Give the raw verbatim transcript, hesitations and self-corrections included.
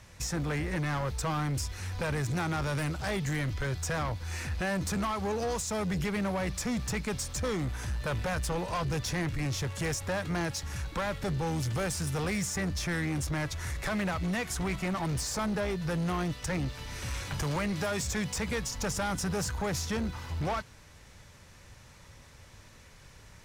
Recently in our times, that is none other than Adrian Pertel. And tonight we'll also be giving away two tickets to the Battle of the Championship. Yes, that match, Bradford Bulls versus the Leeds Centurions match, coming up next weekend on Sunday the nineteenth. To win those two tickets, just answer this question: what